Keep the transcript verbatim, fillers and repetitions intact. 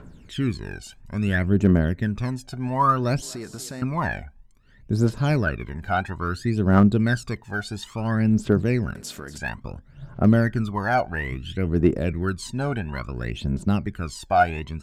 chooses, and the average American tends to more or less see it the same way. This is highlighted in controversies around domestic versus foreign surveillance, for example. Americans were outraged over the Edward Snowden revelations, not because spy agents